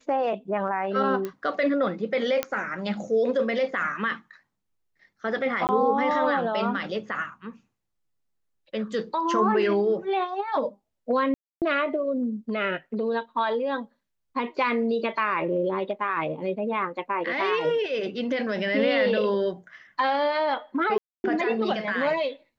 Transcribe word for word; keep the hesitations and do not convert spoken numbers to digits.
เศษอย่างไรก็ก็เป็นถนนที่เป็นเลขสามไงโค้งจนเป็นเลขสามอ่ะเขาจะไปถ่ายอ๋อรูปให้ข้างหลังเหรอเป็นหมายเลขสามเป็นจุดอ๋อชมวิวรู้แล้ววันนะดูนะดูละครเรื่องพระจันทร์มีกระต่ายหรือลายกระต่ายอะไรสักอย่างกระต่ายกไอ้ระต่ายอินเทนเหมือนกันนะที่เนี่ยดูเออไม่ดูพระไม่จันได้ทร์มีกระต่าย บทนั้นเว้ย